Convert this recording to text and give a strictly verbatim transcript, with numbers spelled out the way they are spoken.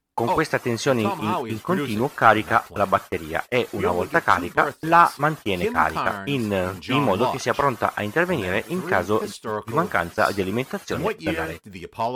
Con oh, questa tensione in, in, in continuo carica la batteria e una volta carica la mantiene carica in, in modo che sia pronta a intervenire in caso di mancanza di alimentazione della rete.